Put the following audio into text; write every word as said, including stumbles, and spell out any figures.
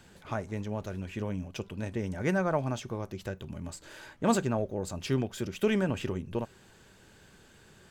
はい、源氏物語のヒロインをちょっとね例に挙げながらお話を伺っていきたいと思います。山崎直子さん注目するひとりめのヒロイン、どな